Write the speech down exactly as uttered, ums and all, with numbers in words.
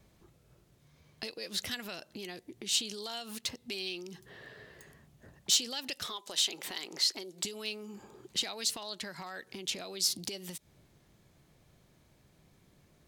it, it was kind of a, you know, she loved being, she loved accomplishing things and doing, she always followed her heart, and she always did the